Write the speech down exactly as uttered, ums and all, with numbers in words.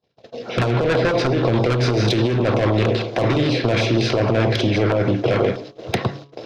Franko nechal celý komplex zřídit na paměť padlých naší slavné křížové výpravy.